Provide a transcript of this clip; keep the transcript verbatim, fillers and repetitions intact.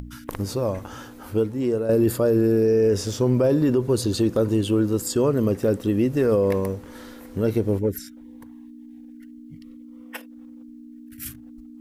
Non so, per dire, li fai, se sono belli dopo se ricevi tante visualizzazioni, metti altri video, non è che per forza...